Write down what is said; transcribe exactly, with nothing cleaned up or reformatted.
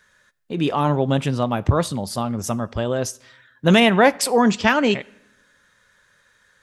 maybe honorable mentions on my personal Song of the Summer playlist. The man Rex Orange County.